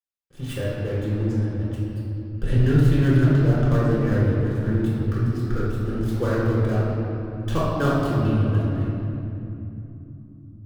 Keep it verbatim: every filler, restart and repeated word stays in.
Featured their demons and vengeance. But had no sooner come to that part of the narrative referring to the prince's purse than the squire broke out, "Talk not to me of nothing.